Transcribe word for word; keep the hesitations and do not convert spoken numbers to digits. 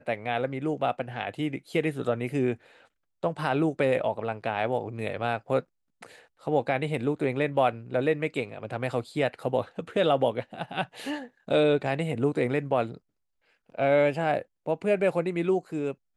แต่งงานแล้วมีลูกมาปัญหาที่เครียดที่สุดตอนนี้คือต้องพาลูกไปออกกำลังกายบอกเหนื่อยมากเพราะเขาบอกการที่เห็นลูกตัวเองเล่นบอลแล้วเล่นไม่เก่งอ่ะมันทำให้เขาเครียดเขาบอกเพื่อนเราบอกเออการที่เห็นลูกตัวเองเล่นบอลเออใช่เพราะเพื่อนเป็นคนที่มีลูกคือ